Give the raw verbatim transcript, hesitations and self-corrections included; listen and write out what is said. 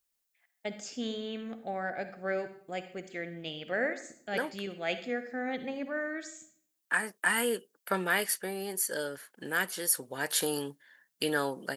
A team or a group, like, with your neighbors? Like, do Nope. you like your current neighbors? I I from my experience of not just watching, you know, like